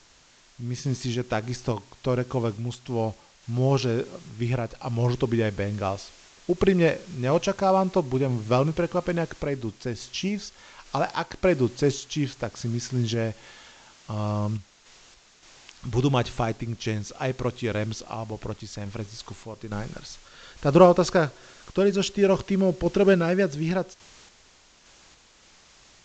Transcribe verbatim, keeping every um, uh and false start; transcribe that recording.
myslím si, že takisto ktorékoľvek mužstvo môže vyhrať a môžu to byť aj Bengals. Úprimne neočakávam to, budem veľmi prekvapený, ak prejdú cez Chiefs, ale ak prejdú cez Chiefs, tak si myslím, že um, budú mať fighting chance aj proti Rams alebo proti San Francisco forty-niners. Tá druhá otázka, ktorý zo štyroch tímov potrebuje najviac vyhrať?